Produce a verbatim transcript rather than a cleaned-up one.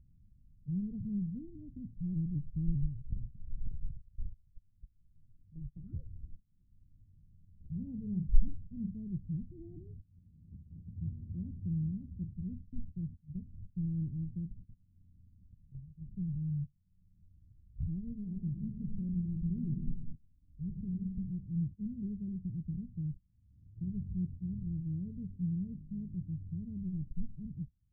Wanneer mijn zin was, ik zou dat veel hebben. En daar? Zou dat wel pas aan beide knappen worden? Het eerste maat bedrijfstak dus wegsmeel altijd. Dat is een ding. Trauriger als ein unzustellbarer Brief. Rätselhafter als eine unleserliche Adresse. Jede schreibt Abra gläubig die Neuigkeit, dass das Heidelberger Postamt